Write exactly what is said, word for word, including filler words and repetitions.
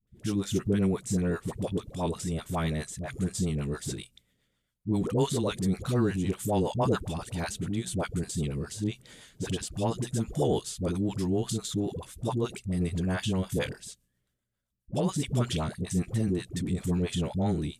Julius Rabinowitz Center for Public Policy and Finance at Princeton University. We would also like to encourage you to follow other podcasts produced by Princeton University, such as Politics and Polls by the Woodrow Wilson School of Public and International Affairs. Policy Punchline is intended to be informational only